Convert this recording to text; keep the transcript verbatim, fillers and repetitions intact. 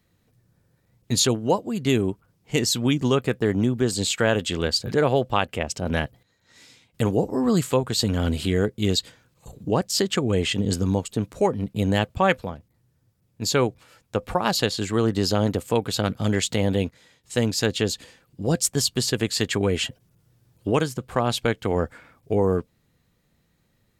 And so what we do is we look at their new business strategy list. I did a whole podcast on that. And what we're really focusing on here is what situation is the most important in that pipeline. And so the process is really designed to focus on understanding things such as what's the specific situation? What is the prospect or or